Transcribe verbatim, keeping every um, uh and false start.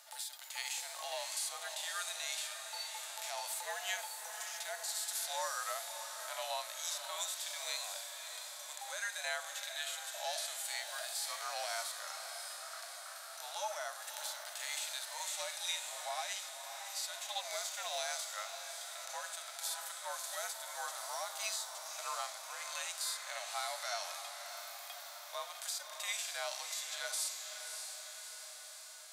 Precipitation along the southern tier of the nation, from California, Texas to Florida, and along the east coast to New England, with wetter than average conditions also favored in southern Alaska. Below average precipitation is most likely in Hawaii, central and western Alaska, and parts of the Pacific Northwest and northern Rockies, and around the Great Lakes and Ohio Valley. While the precipitation outlook suggests